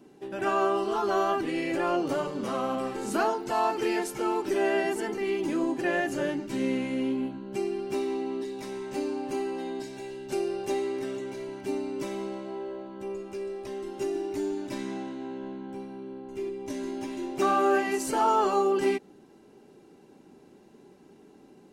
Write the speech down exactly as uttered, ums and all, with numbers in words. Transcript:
Ra-la-la-di-ra-la-la, zeltā griestu grēzentiņu, grēzentiņ. Ai, sauli!